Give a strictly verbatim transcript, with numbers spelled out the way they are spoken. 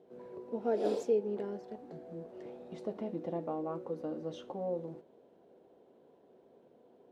Pohađam sedmi razred. I šta tebi treba ovako za, za školu?